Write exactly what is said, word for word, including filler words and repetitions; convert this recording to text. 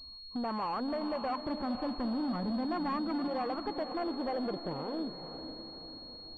நம்ம ஆன்லைன்ல doctor consult பண்ணி மருந்தெல்லாம் வாங்க முடியற அளவுக்கு டெக்னாலஜி வளர்ந்துருக்கா?